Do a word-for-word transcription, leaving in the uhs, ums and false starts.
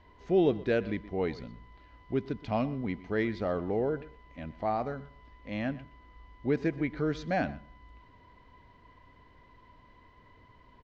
full of deadly poison. With the tongue we praise our Lord and Father, and with it we curse men.